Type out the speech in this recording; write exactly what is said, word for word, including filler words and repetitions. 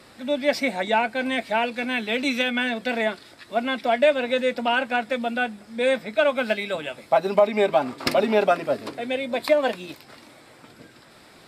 ਜਦੋਂ ਦੀ ਅਸੀਂ ਹਯਾ ਕਰਨੇ ख्याल करने लेडीज़ है मैं उतर रहा वरना तुहाडे वर्गे दे इतबार करते बंदा बेफिक्र होकर जलील हो जाए। भाजन बड़ी मेहरबानी बड़ी मेहरबानी भाजन मेरी बच्चियां वर्गी है।